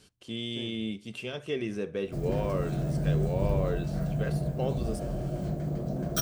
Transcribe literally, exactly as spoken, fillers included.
que, que tinha aqueles é, Bed Wars, Sky Wars, diversos modos assim.